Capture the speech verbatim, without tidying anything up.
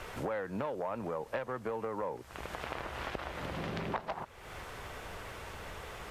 where no one will ever build a road.